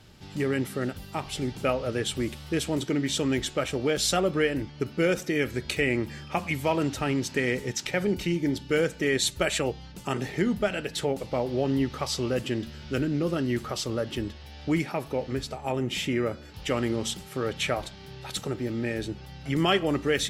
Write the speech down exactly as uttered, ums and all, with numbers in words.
You're in for an absolute belter this week. This one's going to be something special. We're celebrating the birthday of the king. Happy Valentine's Day. It's Kevin Keegan's birthday special. And who better to talk about one Newcastle legend than another Newcastle legend? We have got Mister Alan Shearer joining us for a chat. That's going to be amazing. You might want to brace